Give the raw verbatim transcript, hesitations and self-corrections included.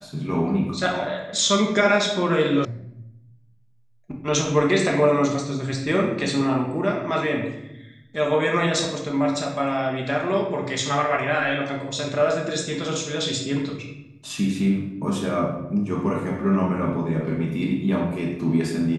es lo único. O sea, son caras por el... No sé por qué están cobrando los gastos de gestión, que es una locura. Más bien, el gobierno ya se ha puesto en marcha para evitarlo, porque es una barbaridad, ¿eh? Lo que, o sea, entradas de trescientos han subido a seiscientos. Sí, sí. O sea, yo por ejemplo no me lo podría permitir y aunque tuviesen